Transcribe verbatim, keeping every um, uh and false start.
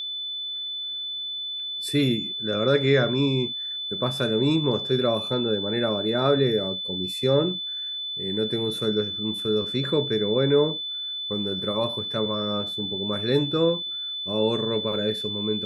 Sí, la verdad que a mí me pasa lo mismo, estoy trabajando de manera variable, a comisión, eh, no tengo un sueldo, un sueldo fijo, pero bueno, cuando el trabajo está más, un poco más lento, ahorro para esos momentos